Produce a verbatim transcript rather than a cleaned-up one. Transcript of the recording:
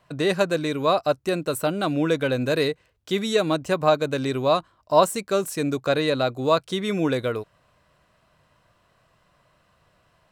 ದೇಹದಲ್ಲಿರುವ ಅತ್ಯಂತ ಸಣ್ಣ ಮೂಳೆಗಳೆಂದರೆ ಕಿವಿಯ ಮಧ್ಯಭಾಗದಲ್ಲಿರುವ ಆಸಿಕಲ್ಸ್ ಎಂದು ಕರೆಯಲಾಗುವ ಕಿವಿಮೂಳೆಗಳು.